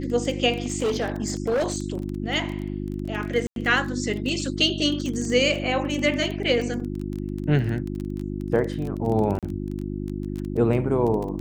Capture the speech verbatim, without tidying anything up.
que você quer que seja exposto, né, é apresentado o serviço, quem tem que dizer é o líder da empresa. Uhum. Certinho. O... Eu lembro